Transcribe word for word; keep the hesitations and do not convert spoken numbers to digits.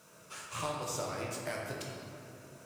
homicides at the